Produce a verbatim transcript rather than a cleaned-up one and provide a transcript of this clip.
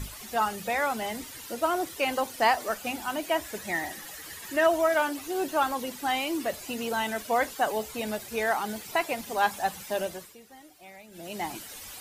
John Barrowman was on the Scandal set working on a guest appearance. No word on who John will be playing, but T V Line reports that we'll see him appear on the second to last episode of the season, airing May ninth.